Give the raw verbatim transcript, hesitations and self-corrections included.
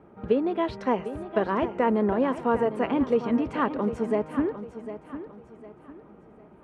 Weniger Stress. Bereit, deine Neujahrsvorsätze endlich in die Tat umzusetzen?